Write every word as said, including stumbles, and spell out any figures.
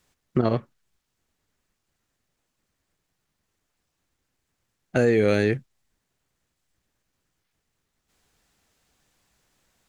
اه. ايوه ايوه.